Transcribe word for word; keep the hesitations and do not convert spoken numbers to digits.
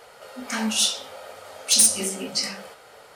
Tam już wszystkie zdjęcia.